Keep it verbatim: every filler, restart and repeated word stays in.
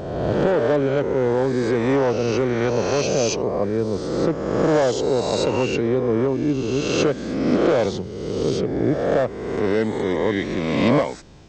Da li neko ovdje izjavljivao da ne želi jedno bošnjačko, pa ni jedno hrvatsko, a sad hoće jedno i ovdje iduće, to ja razum. To se upita problem koji ovih imao.